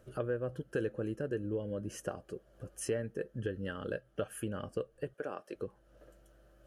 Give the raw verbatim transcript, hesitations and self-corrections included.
Aveva tutte le qualità dell'uomo di Stato: paziente, geniale, raffinato e pratico.